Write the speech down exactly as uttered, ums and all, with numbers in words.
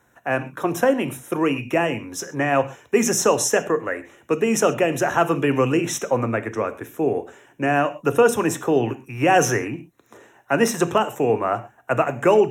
um, containing three games. Now, these are sold separately, but these are games that haven't been released on the Mega Drive before. Now, the first one is called Yazzie, and this is a platformer about a gold